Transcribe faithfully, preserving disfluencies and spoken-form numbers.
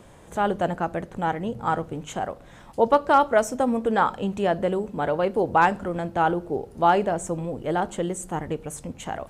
పత్రాలు తనఖా పెడుతున్నారని ఆరోపించారు. ఓ పక్క ప్రస్తుతం ఉంటున్న ఇంటి అద్దెలు, మరోవైపు బ్యాంక్ రుణం తాలూకు వాయిదా సొమ్ము ఎలా చెల్లిస్తారని ప్రశ్నించారు.